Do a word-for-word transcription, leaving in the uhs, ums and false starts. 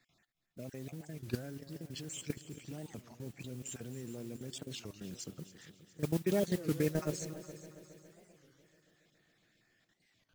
Ben elimden geldiğince sürekli plan yapıp o plan üzerine ilerlemeye çalışan bir insanım. E bu birazcık da beni aslında